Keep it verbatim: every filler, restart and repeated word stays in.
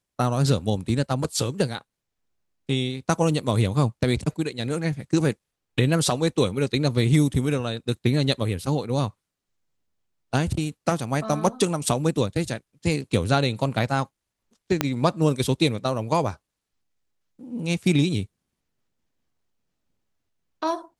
tao nói dở mồm tí là tao mất sớm chẳng hạn, thì tao có được nhận bảo hiểm không? Tại vì theo quy định nhà nước này phải cứ phải đến năm sáu mươi tuổi mới được tính là về hưu thì mới được là được tính là nhận bảo hiểm xã hội đúng không? Đấy thì tao chẳng may tao mất trước năm sáu mươi tuổi, thế, chả, thế kiểu gia đình con cái tao thế thì mất luôn cái số tiền của tao đóng góp à? Nghe phi lý nhỉ? Ơ,